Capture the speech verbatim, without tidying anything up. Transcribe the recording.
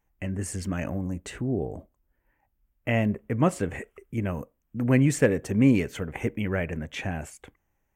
and this is my only tool. And it must have, you know, when you said it to me, it sort of hit me right in the chest.